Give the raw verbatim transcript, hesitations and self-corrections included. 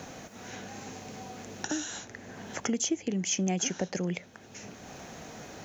включи фильм щенячий патруль